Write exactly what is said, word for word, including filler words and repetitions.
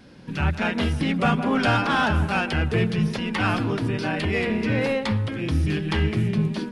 Nakanisi bambula asa na bebisi na kozela ye.